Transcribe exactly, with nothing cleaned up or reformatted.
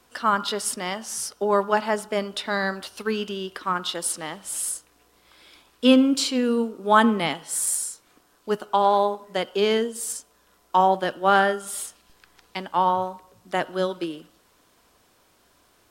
consciousness, or what has been termed three D consciousness, into oneness with all that is, all that was, and all that will be.